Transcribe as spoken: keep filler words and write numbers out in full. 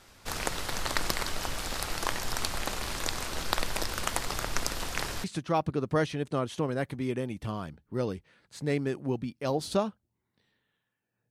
It's a tropical depression, if not a storm, and that could be at any time, really. Its name it will be Elsa.